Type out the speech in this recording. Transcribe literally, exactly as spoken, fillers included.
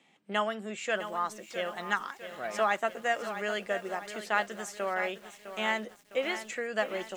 knowing who should have lost it to and not. Right. So I thought that that was really good. We got two sides of the story. And it is true that Rachel